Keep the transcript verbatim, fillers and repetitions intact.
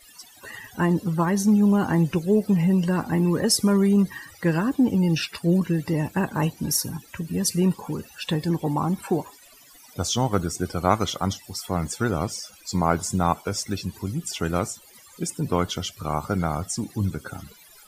Ein Waisenjunge, ein Drogenhändler, ein U S-Marine geraten in den Strudel der Ereignisse. Tobias Lehmkuhl stellt den Roman vor. Das Genre des literarisch anspruchsvollen Thrillers, zumal des nahöstlichen Polit-Thrillers, ist in deutscher Sprache nahezu unbekannt.